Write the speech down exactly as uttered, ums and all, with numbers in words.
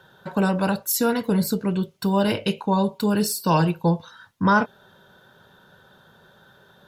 La collaborazione con il suo produttore e coautore storico, Marco